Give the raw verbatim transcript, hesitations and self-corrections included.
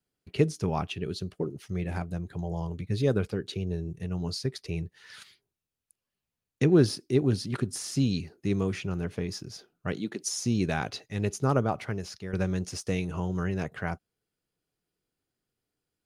kids to watch it, it was important for me to have them come along because yeah, they're thirteen and, and almost sixteen. It was, it was, you could see the emotion on their faces, right? You could see that. And it's not about trying to scare them into staying home or any of that crap.